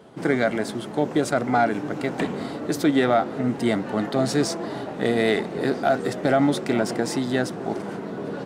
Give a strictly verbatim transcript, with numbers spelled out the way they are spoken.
Entregarle sus copias, armar el paquete, esto lleva un tiempo, entonces eh, esperamos que las casillas por